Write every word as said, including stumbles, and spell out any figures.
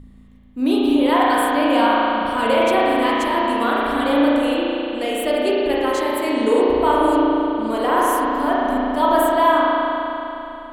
मी घेणार असलेल्या भाड्याच्या घराच्या दिवाणखाण्यामधील नैसर्गिक प्रकाशाचे लोट पाहून मला सुखद धक्का बसला.